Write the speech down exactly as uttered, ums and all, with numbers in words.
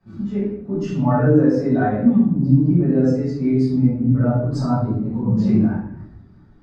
कुछ मॉडल्स ऐसे लाए जिनकी वजह से स्टेट्स में भी बड़ा उत्साह देखने को मिला है।